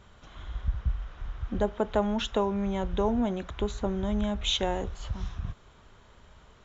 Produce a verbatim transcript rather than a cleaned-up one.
да потому что у меня дома никто со мной не общается